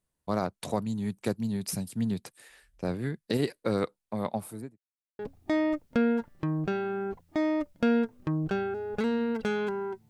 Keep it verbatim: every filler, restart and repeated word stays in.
Voilà, trois minutes, quatre minutes, cinq minutes. T'as vu? Et euh, euh, on faisait des...